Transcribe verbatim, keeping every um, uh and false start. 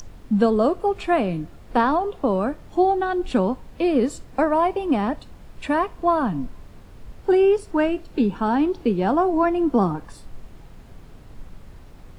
The local train bound for Honancho is arriving at track one. Please wait behind the yellow warning blocks.